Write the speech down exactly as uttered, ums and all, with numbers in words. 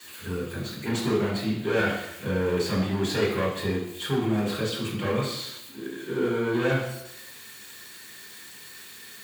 hedder dansk genskuddergaranti, ja. øh, som i U S A går op til to hundrede og halvtreds tusind dollars. Øh, ja.